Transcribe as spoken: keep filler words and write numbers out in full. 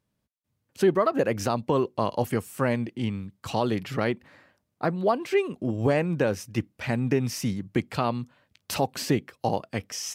So you brought up that example uh, of your friend in college, right? I'm wondering, when does dependency become toxic or excessive?